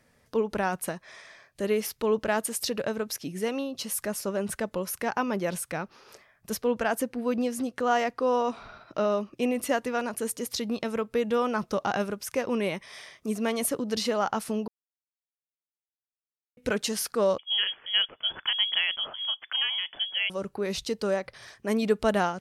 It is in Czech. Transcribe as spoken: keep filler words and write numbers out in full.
Spolupráce. Tedy spolupráce středoevropských zemí, Česka, Slovenska, Polska a Maďarska. Ta spolupráce původně vznikla jako uh, iniciativa na cestě střední Evropy do NATO a Evropské unie. Nicméně se udržela a funguje pro Česko. Vorku ještě to, jak na ní dopadá